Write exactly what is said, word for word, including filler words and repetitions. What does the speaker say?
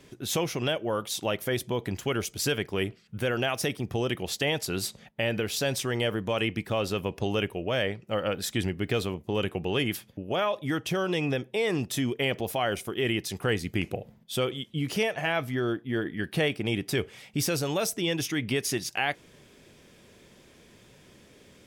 social networks like Facebook and Twitter specifically that are now taking political stances and they're censoring everybody because of a political way, or uh, excuse me, because of a political belief, well, you're turning them into amplifiers for idiots and crazy people. So y- you can't have your, your, your cake and eat it too. He says, unless the industry gets its act